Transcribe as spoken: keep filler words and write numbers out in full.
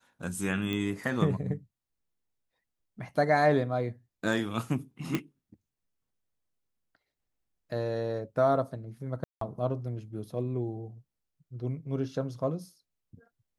بس يعني حلوة الموضوع. محتاجة عالم، أيوة. ايوه. أه تعرف إن في مكان على الأرض مش بيوصل له دون- نور الشمس خالص؟